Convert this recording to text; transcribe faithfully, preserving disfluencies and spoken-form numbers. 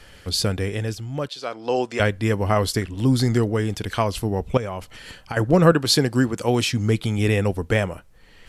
on Sunday. And as much as I loathe the idea of Ohio State losing their way into the college football playoff, I one hundred percent agree with O S U making it in over Bama.